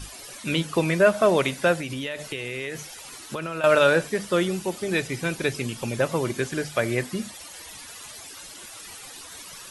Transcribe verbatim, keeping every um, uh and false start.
Mi comida favorita diría que es, bueno, la verdad es que estoy un poco indeciso entre si mi comida favorita es el espagueti